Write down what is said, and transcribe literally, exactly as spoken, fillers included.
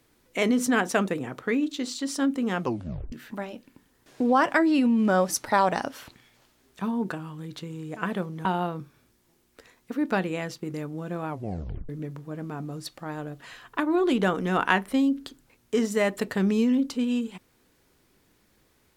And it's not something I preach. It's just something I believe. Right. What are you most proud of? Oh, golly gee. I don't know. Um, everybody asks me that, what do I want? Remember, what am I most proud of? I really don't know. I think is that the community